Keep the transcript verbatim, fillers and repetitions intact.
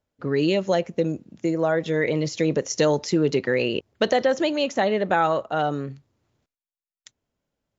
degree of like the the larger industry, but still to a degree. But that does make me excited about um